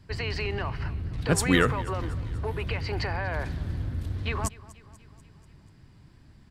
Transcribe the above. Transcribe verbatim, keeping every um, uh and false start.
It was easy enough. The That's real weird. problem will be getting to her. You